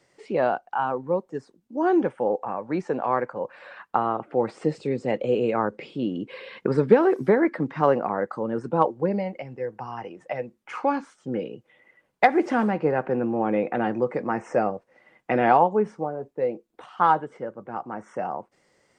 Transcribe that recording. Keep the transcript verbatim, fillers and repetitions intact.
Alicia uh, wrote this wonderful uh, recent article uh, for Sisters at A A R P. It was a very, very compelling article, and it was about women and their bodies. And trust me, every time I get up in the morning and I look at myself, and I always want to think positive about myself,